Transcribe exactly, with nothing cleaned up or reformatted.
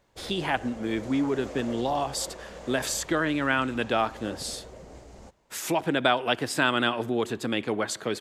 he hadn't moved, we would have been lost, left scurrying around in the darkness, flopping about like a salmon out of water to make a West Coast